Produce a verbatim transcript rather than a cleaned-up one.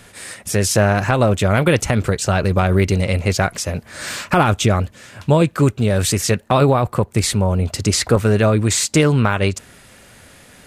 It says, uh, hello, John. I'm going to temper it slightly by reading it in his accent. Hello, John. My good news is that I woke up this morning to discover that I was still married.